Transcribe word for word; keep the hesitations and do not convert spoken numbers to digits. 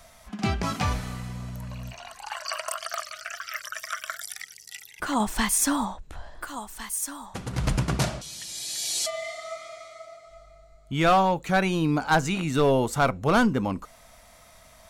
کافصاب کافصاب یا کریم عزیز و سربلندمان